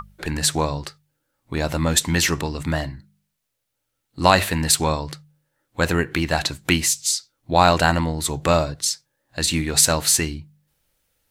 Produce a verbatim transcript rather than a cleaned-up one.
In this world, we are the most miserable of men. Life in this world, whether it be that of beasts, wild animals or birds, as you yourself see,